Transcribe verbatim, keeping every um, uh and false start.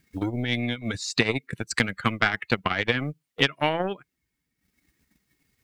looming mistake that's going to come back to bite him. It all